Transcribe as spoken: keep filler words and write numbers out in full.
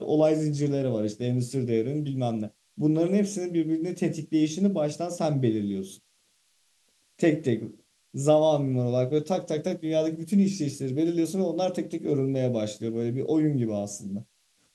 olay zincirleri var, işte endüstri devrimi bilmem ne. Bunların hepsinin birbirini tetikleyişini baştan sen belirliyorsun. Tek tek zaman mimar olarak böyle tak tak tak dünyadaki bütün işleyişleri belirliyorsun ve onlar tek tek örülmeye başlıyor. Böyle bir oyun gibi aslında.